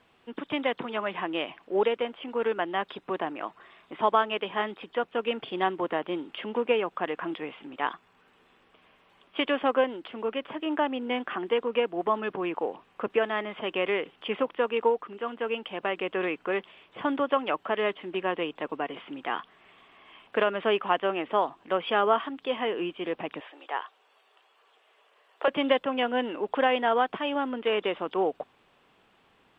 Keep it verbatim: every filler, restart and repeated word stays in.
푸틴 대통령을 향해 오래된 친구를 만나 기쁘다며 서방에 대한 직접적인 비난보다는 중국의 역할을 강조했습니다. 시 주석은 중국이 책임감 있는 강대국의 모범을 보이고 급변하는 세계를 지속적이고 긍정적인 개발 궤도로 이끌 선도적 역할을 할 준비가 돼 있다고 말했습니다. 그러면서 이 과정에서 러시아와 함께할 의지를 밝혔습니다. 푸틴 대통령은 우크라이나와 타이완 문제에 대해서도